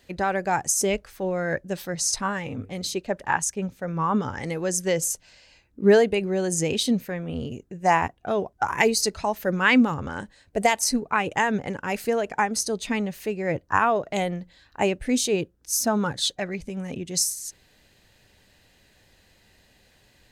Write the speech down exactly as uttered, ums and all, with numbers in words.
My daughter got sick for the first time and she kept asking for mama. And it was this really big realization for me that, oh, I used to call for my mama, but that's who I am. And I feel like I'm still trying to figure it out. And I appreciate so much everything that you just